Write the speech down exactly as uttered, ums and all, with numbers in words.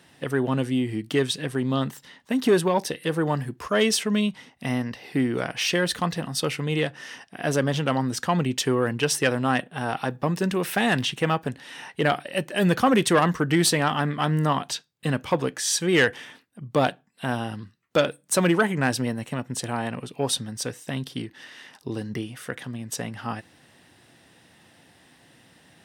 every one of you who gives every month. Thank you as well to everyone who prays for me and who uh, shares content on social media. As I mentioned, I'm on this comedy tour, and just the other night, uh, I bumped into a fan. She came up and, you know, at, in the comedy tour I'm producing, I'm I'm not in a public sphere, but um, but somebody recognized me and they came up and said hi, and it was awesome. And so thank you, Lindy, for coming and saying hi.